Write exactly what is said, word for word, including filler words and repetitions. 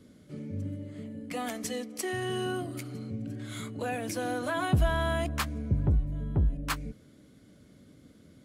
Got to do, where's the life I